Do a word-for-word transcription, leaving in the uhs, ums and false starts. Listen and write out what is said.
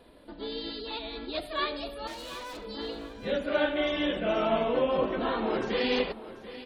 Не срами свои одни, не срами, да, к нам мужик.